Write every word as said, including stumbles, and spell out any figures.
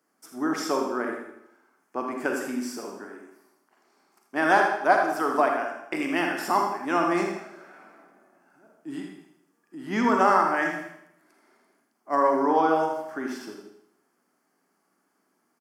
we're so great, but because he's so great. Man, that, that deserves like a amen or something. You know what I mean? You, you and I are a royal priesthood.